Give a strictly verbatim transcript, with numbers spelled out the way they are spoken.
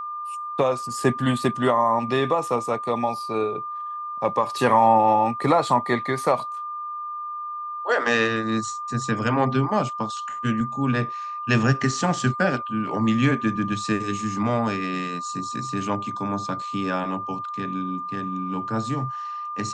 Ça, c'est plus, c'est plus un débat, ça, ça commence euh, à partir en clash en quelque sorte. Ouais, mais c'est c'est vraiment dommage parce que du coup, les, les vraies questions se perdent au milieu de, de, de ces jugements et ces, ces, ces gens qui commencent à crier à n'importe quelle, quelle occasion. Et